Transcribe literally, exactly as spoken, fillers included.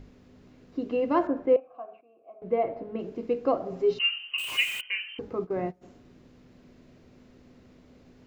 He gave us a safe country and dared to make difficult decisions to progress.